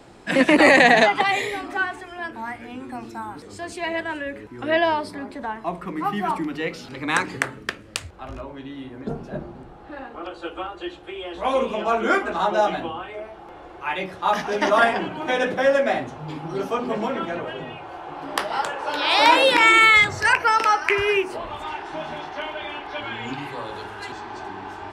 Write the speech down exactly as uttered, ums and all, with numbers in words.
Der er ingen kommentar simpelthen. Nej, ingen kommentar. Så siger jeg held og lykke. Og held og også lykke til dig. Upcoming FIFA-streamer Jax. Jeg kan mærke. I don't know, vi lige har mistet en tand. Bro, du kommer bare løbende med ham der, mand. Ej, det er kraftedeme løgn. Pelle Pelle, mand. Du kan få den på munden, kan du? Ja, ja, så kommer Pete.